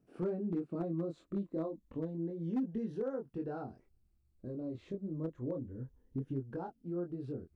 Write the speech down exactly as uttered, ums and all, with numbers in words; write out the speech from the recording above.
Friend, if I must speak out plainly, you deserve to die. And I shouldn't much wonder if you got your desert.